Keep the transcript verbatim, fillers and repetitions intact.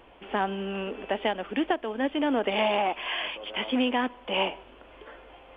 さん、私あのふるさと同じなので親しみがあって、